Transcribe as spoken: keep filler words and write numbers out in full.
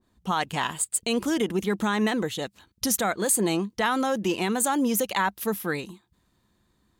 podcasts included with your Prime membership. To start listening, download the Amazon Music app for free.